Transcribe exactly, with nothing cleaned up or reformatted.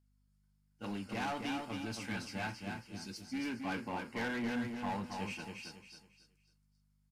The legality of this transaction is disputed by Bulgarian politicians.